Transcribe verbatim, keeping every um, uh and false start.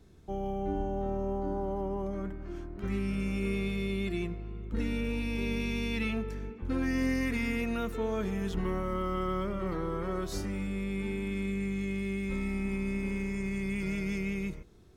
Lord, pleading, pleading, pleading for his mercy.